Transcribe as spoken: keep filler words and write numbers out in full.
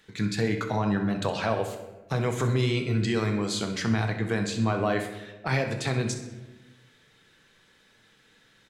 it can take on your mental health. I know for me, in dealing with some traumatic events in my life, I had the tendency